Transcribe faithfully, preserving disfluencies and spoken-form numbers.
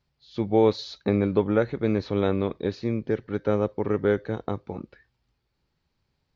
Su voz en el doblaje venezolano es interpretada por Rebeca Aponte.